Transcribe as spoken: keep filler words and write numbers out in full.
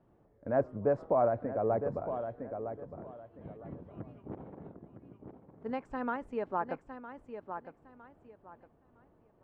And that's the best part I think I like about it. I think I like about it. The next time I see a flock of next time I see a flock of next time I see a flock of